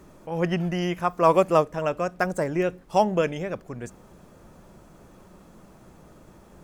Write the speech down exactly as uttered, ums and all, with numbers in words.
โอ้ยินดีครับเราก็เราทางเราก็ตั้งใจเลือกห้องเบอร์นี้ให้กับคุณโดย